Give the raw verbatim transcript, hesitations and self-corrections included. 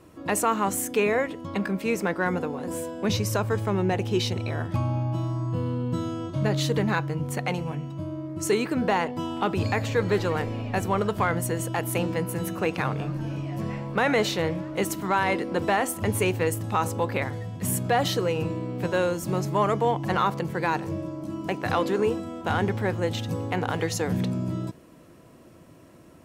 I saw how scared and confused my grandmother was when she suffered from a medication error. That shouldn't happen to anyone. So you can bet I'll be extra vigilant as one of the pharmacists at Saint Vincent's, Clay County. My mission is to provide the best and safest possible care, especially for those most vulnerable and often forgotten, like the elderly, the underprivileged, and the underserved.